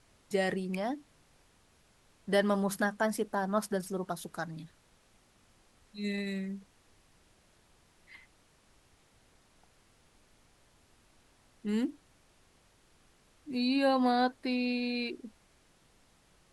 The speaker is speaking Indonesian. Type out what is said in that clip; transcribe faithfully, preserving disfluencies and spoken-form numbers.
jarinya dan memusnahkan si Thanos dan seluruh pasukannya. Hmm. Hmm? Iya, mati.